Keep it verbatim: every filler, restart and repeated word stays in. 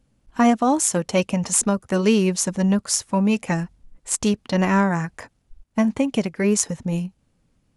I have also taken to smoke the leaves of the Nux vomica, steeped in arak, and think it agrees with me.